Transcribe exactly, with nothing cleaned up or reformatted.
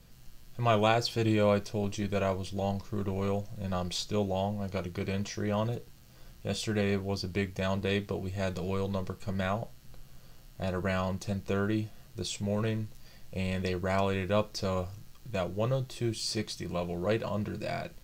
In my last video I told you that I was long crude oil, and I'm still long. I got a good entry on it. Yesterday it was a big down day, but we had the oil number come out at around ten thirty this morning, and they rallied it up to that one oh two sixty level, right under that.